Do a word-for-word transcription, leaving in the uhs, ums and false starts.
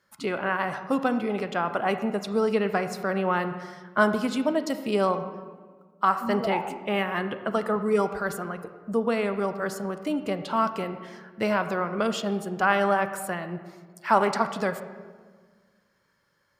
do, and I hope I'm doing a good job, but I think that's really good advice for anyone, um, because you want it to feel authentic and like a real person, like the way a real person would think and talk, and they have their own emotions and dialects and how they talk to their